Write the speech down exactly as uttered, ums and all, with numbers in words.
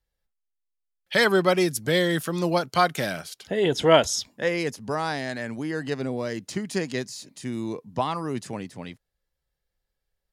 Hey, everybody, it's Barry from the What Podcast. Hey, it's Russ. Hey, it's Brian, and we are giving away two tickets to Bonnaroo twenty twenty.